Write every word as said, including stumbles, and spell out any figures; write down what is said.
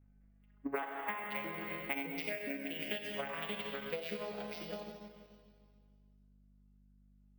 Visual appeal.